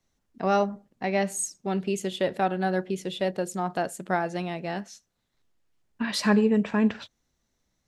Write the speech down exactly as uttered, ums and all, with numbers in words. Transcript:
Well, I guess one piece of shit found another piece of shit. That's not that surprising, I guess. Gosh, how do you even find